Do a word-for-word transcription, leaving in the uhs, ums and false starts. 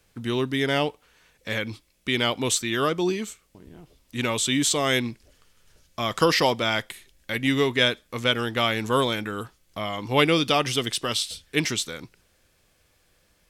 Buehler being out and being out most of the year, I believe. Well, yeah. You know, so you sign uh, Kershaw back and you go get a veteran guy in Verlander, um, who I know the Dodgers have expressed interest in.